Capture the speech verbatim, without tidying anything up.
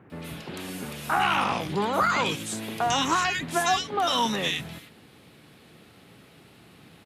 Oh, gross! A heartfelt moment!